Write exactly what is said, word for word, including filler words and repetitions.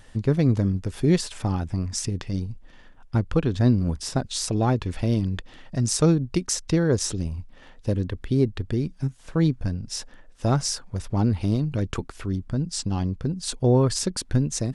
Giving them the first farthing, said he, I put it in with such sleight of hand, and so dexterously, that it appeared to be a threepence. Thus with one hand I took threepence, ninepence, or sixpence at